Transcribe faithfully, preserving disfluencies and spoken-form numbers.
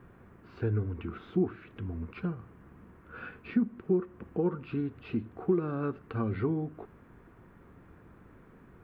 Se não de sufit moncea, și porp orgi ci culad ta joc